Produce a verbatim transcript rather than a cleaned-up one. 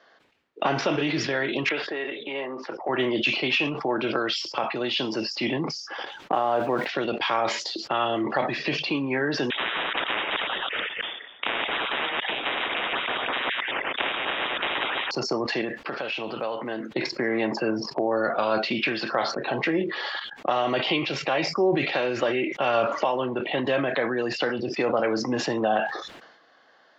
I'm somebody who's very interested in supporting education for diverse populations of students. Uh, I've worked for the past um, probably fifteen years in facilitated professional development experiences for uh, teachers across the country. Um, I came to Sky School because I, uh, following the pandemic, I really started to feel that I was missing that